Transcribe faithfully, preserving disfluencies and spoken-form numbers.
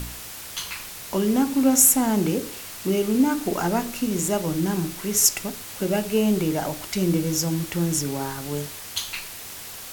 Olunaku lwa Sande lwe lunaku abakkiriza bonna mu Kristo kwe bagendera okutendereza omutonzi waabwe.